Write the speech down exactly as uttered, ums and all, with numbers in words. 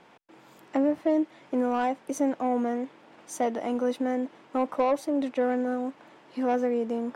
"Everything in life is an omen," said the Englishman, while closing the journal he was reading.